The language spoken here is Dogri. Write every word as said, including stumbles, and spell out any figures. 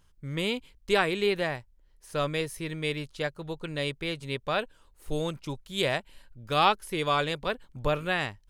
में ध्याई लेदा ऐ, समें सिर मेरी चैक्कबुक नेईं भेजने पर फोन चुक्कियै गाह्‌क सेवा आह्‌लें पर ब'रना ऐ।